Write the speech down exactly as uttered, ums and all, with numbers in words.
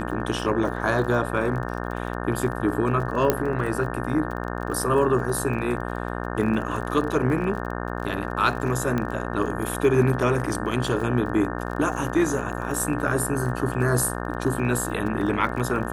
تقوم تشرب لك حاجه، فاهم، تمسك تليفونك. اه في مميزات كتير، بس انا برضو بحس ان ايه ان هتكتر منه. يعني قعدت مثلا انت لو افترض ان انت بقالك اسبوعين شغال من البيت، لا هتزهق، هتحس انت عايز تنزل تشوف ناس، تشوف الناس يعني اللي معاك مثلا في